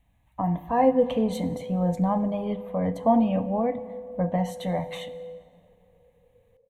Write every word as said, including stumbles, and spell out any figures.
On five occasions, he was nominated for a Tony Award for Best Direction.